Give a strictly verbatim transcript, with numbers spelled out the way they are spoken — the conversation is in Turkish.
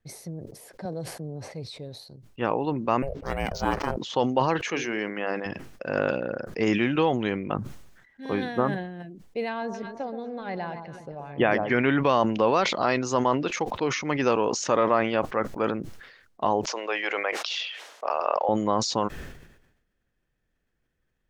İsim skalasını seçiyorsun? Ya oğlum ben Hani zaten sonbahar çocuğuyum yani. Ee, Eylül doğumluyum ben. O yüzden Ha, birazcık da onunla alakası var ya gibi. gönül bağım da var. Aynı zamanda çok da hoşuma gider o sararan yaprakların altında yürümek. Aa, ondan sonra